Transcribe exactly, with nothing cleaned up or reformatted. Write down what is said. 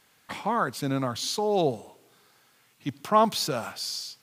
hearts and in our soul. He prompts us